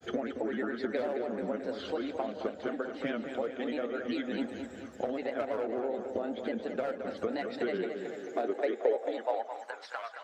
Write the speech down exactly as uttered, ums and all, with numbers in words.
twenty-four years ago, when we went to sleep on September tenth, like any other evening, only to have our world plunged into darkness the next day by the fateful evil that was